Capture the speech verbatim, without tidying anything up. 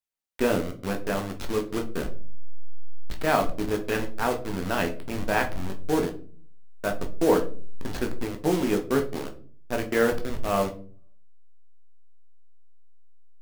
Guns went down the slope with them. Scouts who had been out in the night came back and reported that the fort, consisting wholly of earthworks, had a garrison of